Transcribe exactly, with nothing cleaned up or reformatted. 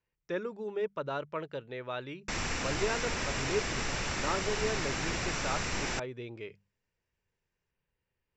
तेलुगु में पदार्पण करने वाली मलयालम अभिनेत्री नाज़रिया नज़ीर के साथ दिखाई देंगे।